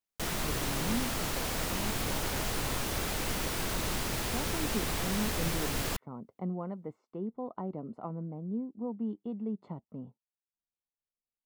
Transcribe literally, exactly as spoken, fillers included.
Welcome to any Indian restaurant, and one of the staple items on the menu will be idli chutney.